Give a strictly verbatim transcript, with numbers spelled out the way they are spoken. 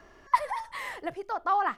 แล้วพี่โตโต้ล่ะ